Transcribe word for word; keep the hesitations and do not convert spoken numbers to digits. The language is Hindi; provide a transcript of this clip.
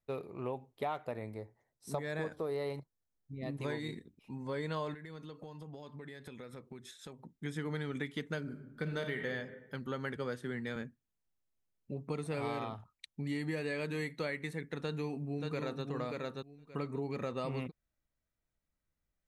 तो लोग क्या करेंगे? वो कह रहे सबको तो ये नहीं हैं, आती वही होगी। वही ना, ऑलरेडी मतलब कौन सा बहुत बढ़िया चल रहा है सब कुछ, सब किसी को भी नहीं मिल रही, कितना गंदा रेट है एम्प्लॉयमेंट का वैसे भी इंडिया में। ऊपर से अगर हाँ। ये भी आ जाएगा, जो एक तो आईटी सेक्टर था जो बूम था कर जो रहा था, बूम थोड़ा कर रहा था। थोड़ा ग्रो कर रहा था, अब हम्म। उसमें